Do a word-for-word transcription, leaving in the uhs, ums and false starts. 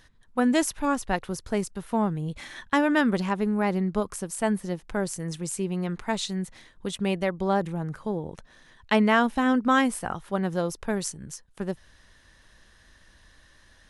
When this prospect was placed before me, I remembered having read in books of sensitive persons receiving impressions which made their blood run cold. I now found myself one of those persons, for the